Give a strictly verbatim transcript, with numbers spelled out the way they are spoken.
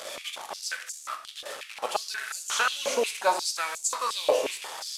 Początek, czemu szóstka została? Co to za oszustwo?